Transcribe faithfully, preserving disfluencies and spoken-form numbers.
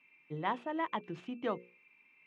Enlázala a tu sitio